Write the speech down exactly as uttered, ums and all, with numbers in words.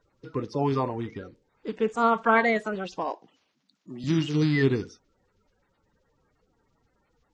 but it's always on a weekend. If it's on a Friday, it's Thunder's fault. Usually it is.